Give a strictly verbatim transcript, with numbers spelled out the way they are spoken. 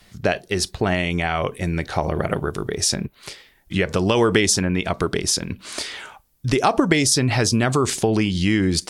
that is playing out in the Colorado River Basin. You have the lower basin and the upper basin. The upper basin has never fully used